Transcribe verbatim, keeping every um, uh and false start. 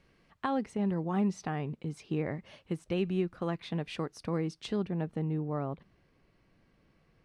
Alexander Weinstein is here, his debut collection of short stories, Children of the New World.